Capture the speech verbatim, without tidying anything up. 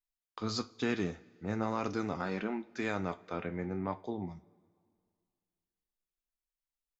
Кызык жери, мен алардын айрым тыянактары менен макулмун.